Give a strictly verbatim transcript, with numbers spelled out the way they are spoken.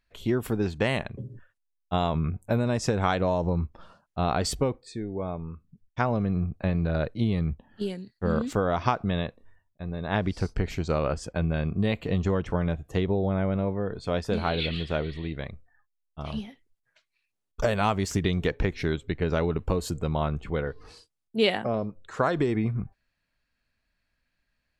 here for this band. Um, and then I said hi to all of them. Uh, I spoke to um, Callum and, and uh, Ian, Ian. For, mm-hmm. for a hot minute. And then Abby took pictures of us. And then Nick and George weren't at the table when I went over. So I said hi to them as I was leaving. Um, yeah. And obviously didn't get pictures because I would have posted them on Twitter. Yeah. Um, Crybaby